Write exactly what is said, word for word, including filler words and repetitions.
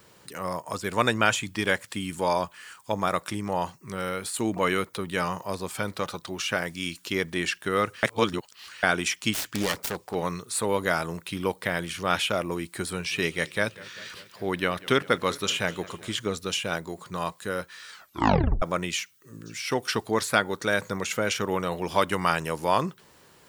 Azért van egy másik direktíva, ha már a klíma szóba jött, ugye az a fenntarthatósági kérdéskör, hogy lokális kispiacokon szolgálunk ki lokális vásárlói közönségeket, hogy a törpegazdaságok, a kisgazdaságoknak is sok-sok országot lehetne most felsorolni, ahol hagyománya van,